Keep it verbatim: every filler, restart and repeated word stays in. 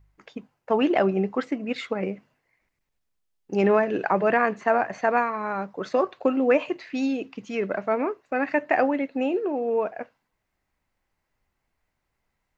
أكيد طويل قوي، يعني كورس كبير شوية. يعني هو عبارة عن سبع سبع كورسات، كل واحد فيه كتير بقى، فاهمة؟ فأنا خدت أول اتنين و